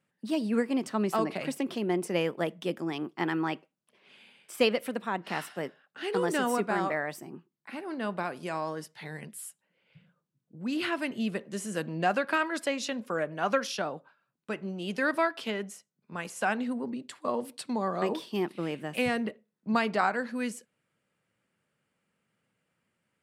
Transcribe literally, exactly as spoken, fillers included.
Yeah, you were going to tell me something. Okay. Kristen came in today like giggling, and I'm like, save it for the podcast, but I don't unless know it's super about, embarrassing. I don't know about y'all as parents. We haven't even, this is another conversation for another show, but neither of our kids, my son who will be twelve tomorrow. I can't believe this. And my daughter who is